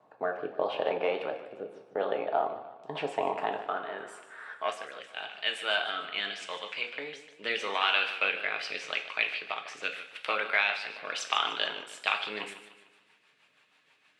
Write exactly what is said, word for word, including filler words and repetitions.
more people should engage with, because it's really um, interesting and kind of fun, is also really sad, is the um, Anna Silva papers. There's a lot of photographs. There's like quite a few boxes of photographs and correspondence, documents